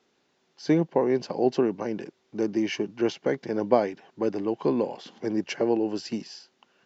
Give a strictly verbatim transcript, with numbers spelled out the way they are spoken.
Singaporeans are also reminded that they should respect and abide by the local laws when they travel overseas